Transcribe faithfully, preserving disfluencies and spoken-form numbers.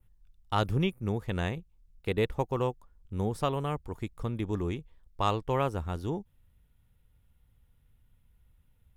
আধুনিক নৌসেনাই কেডেটসকলক নৌচালনাৰ প্ৰশিক্ষণ দিবলৈ পাল-তৰা জাহাজো